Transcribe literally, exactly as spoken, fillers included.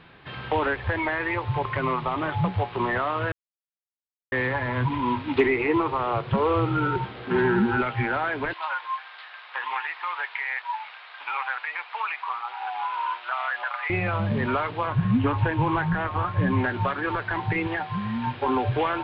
por este medio, porque nos dan esta oportunidad de eh, dirigirnos a toda la ciudad y bueno, el municipio, de que los servicios públicos, la energía, el agua. Yo tengo una casa en el barrio La Campiña, por lo cual